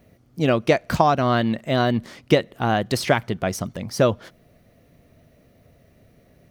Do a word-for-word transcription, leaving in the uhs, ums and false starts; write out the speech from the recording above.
you know, get caught on and get uh, distracted by something. So